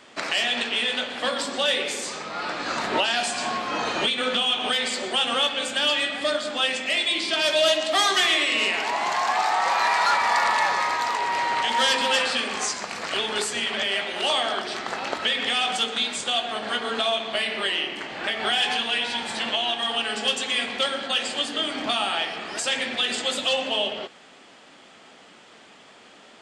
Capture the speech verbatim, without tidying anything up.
And in first place, last Wiener Dog race runner-up is now in first place, Amy Scheibel and Kirby. Congratulations. You'll receive a large Big Gobs of Neat Stuff from River Dog Bakery. Congratulations to all of our winners. Once again, third place was Moon Pie. Second place was Opal.